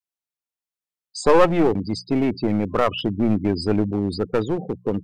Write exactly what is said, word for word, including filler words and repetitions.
Соловьем, десятилетиями бравший деньги за любую заказуху, в том